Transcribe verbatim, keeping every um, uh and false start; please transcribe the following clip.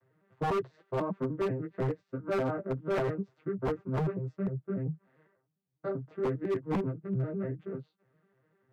It's far from being the case that I advance through both knowing the same thing and through the agreement in their natures.